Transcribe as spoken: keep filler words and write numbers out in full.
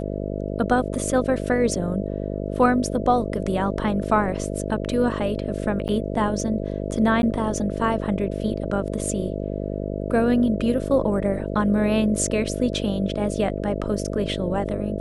Above the Silver Fir Zone forms the bulk of the alpine forests up to a height of from eight thousand to nine thousand five hundred feet above the sea, growing in beautiful order on moraines scarcely changed as yet by post-glacial weathering.